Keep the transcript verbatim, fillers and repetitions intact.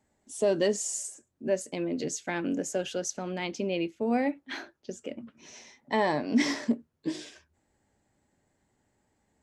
So this this image is from the socialist film nineteen eighty-four. Just kidding. Um,